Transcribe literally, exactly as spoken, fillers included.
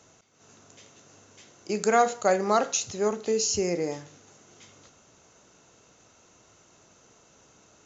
игра в кальмар четвертая серия